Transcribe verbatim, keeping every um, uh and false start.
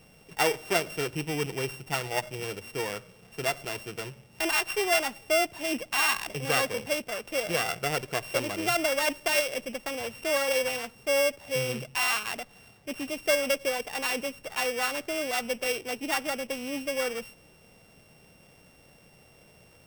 out front so that people wouldn't waste the time walking into the store. So that's nice of them. And actually run a full-page ad in exactly. the local paper, too. Yeah, that had to cost some money. This is on their website. It's at the front of their store. They ran a full-page mm-hmm. ad, which is just so ridiculous. And I just ironically love that they, like you talked about, that they use the word